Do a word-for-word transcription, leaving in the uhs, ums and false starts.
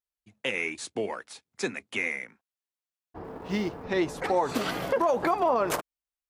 E A Sports. It's in the game. E A Sports. Bro, come on!